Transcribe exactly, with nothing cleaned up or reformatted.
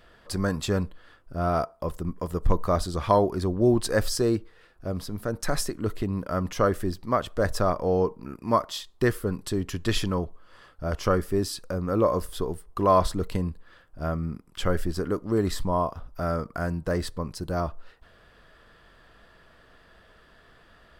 to mention uh, of the of the podcast as a whole is Awards F C. Um, some fantastic looking um, trophies, much better or much different to traditional uh, trophies. Um, a lot of sort of glass looking um, trophies that look really smart, uh, and they sponsored our